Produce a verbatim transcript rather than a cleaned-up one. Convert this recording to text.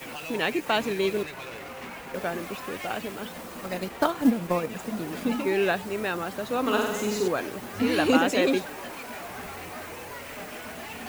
Minäkin pääsin liikunnan. Jokainen pystyy pääsemään. Okei, eli tahdon voimasta kiinni. Kyllä, nimenomaan sitä suomalaista sisua. Sillä pääsee pitää.